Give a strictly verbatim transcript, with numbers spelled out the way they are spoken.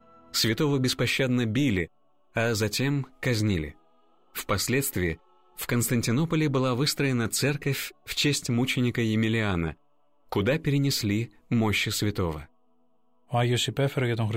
Святого беспощадно били, а затем казнили. Впоследствии в Константинополе была выстроена церковь в честь мученика Емелиана, куда перенесли мощи святого. Ο Άγιος υπέφερε για τον